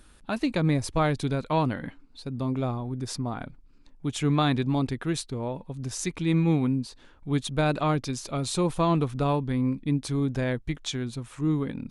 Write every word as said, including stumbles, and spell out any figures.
"I think I may aspire to that honor," said Danglars with a smile, which reminded Monte Cristo of the sickly moons which bad artists are so fond of daubing into their pictures of ruin.